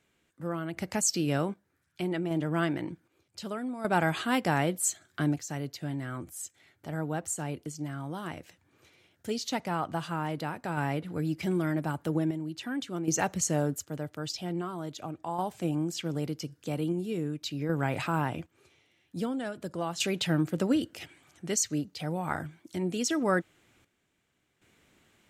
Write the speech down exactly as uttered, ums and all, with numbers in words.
Veronica Castillo, and Amanda Ryman. To learn more about our High Guides, I'm excited to announce that our website is now live. Please check out the high dot guide, where you can learn about the women we turn to on these episodes for their firsthand knowledge on all things related to getting you to your right high. You'll note the glossary term for the week. This week, terroir. And these are words